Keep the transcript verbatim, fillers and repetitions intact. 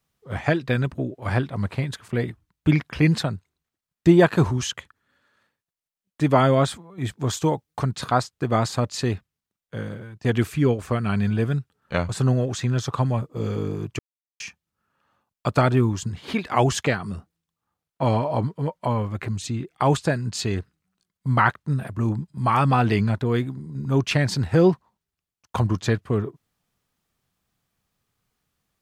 halvt Dannebrog og halvt amerikanske flag. Bill Clinton. Det, jeg kan huske, det var jo også, hvor stor kontrast det var så til, øh, det er det jo fire år før nine eleven, ja. Og så nogle år senere, så kommer øh, George. Og der er det jo sådan helt afskærmet. Og, og, og, og hvad kan man sige, afstanden til magten er blevet meget, meget længere. Det var ikke, no chance in hell kom du tæt på